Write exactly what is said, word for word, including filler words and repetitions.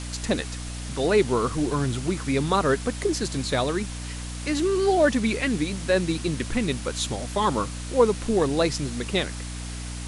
Tenant, the laborer who earns weekly a moderate but consistent salary, is more to be envied than the independent but small farmer, or the poor licensed mechanic.